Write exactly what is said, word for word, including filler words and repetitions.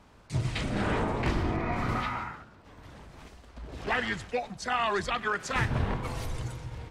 Radiant's bottom tower is under attack.